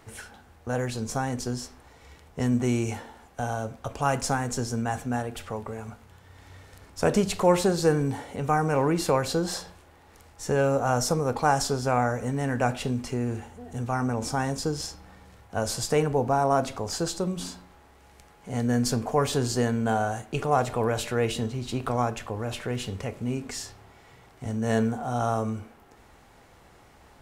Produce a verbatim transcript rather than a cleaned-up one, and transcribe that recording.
letters and sciences in the uh, Applied Sciences and Mathematics program. So I teach courses in environmental resources. So uh, some of the classes are an introduction to environmental sciences, uh, sustainable biological systems, and then some courses in uh, ecological restoration, teach ecological restoration techniques, and then um,